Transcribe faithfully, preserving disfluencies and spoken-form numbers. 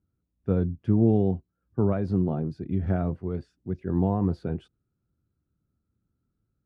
the dual horizon lines that you have with, with your mom, essentially.